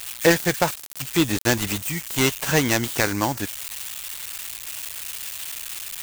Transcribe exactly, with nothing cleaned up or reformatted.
Elle fait participer des individus qui étreignent amicalement de